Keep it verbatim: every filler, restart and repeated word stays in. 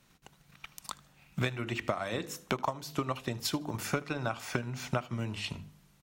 Wenn du dich beeilst, bekommst du noch den Zug um Viertel nach fünf nach München.